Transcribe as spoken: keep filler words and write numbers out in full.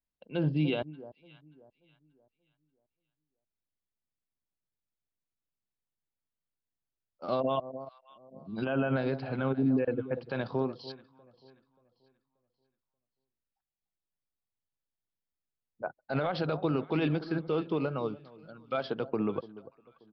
الناس دي يعني. اه لا لا، انا جيت حناوي دي اللي اللي في حته تانيه خالص. لا انا بعشق ده كله، كل الميكس اللي انت قلته واللي انا قلته انا بعشق ده كله بقى.